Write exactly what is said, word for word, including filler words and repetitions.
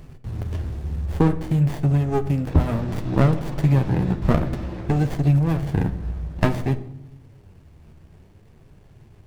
Fourteen silly-looking clowns lounged together in the park, eliciting laughter as they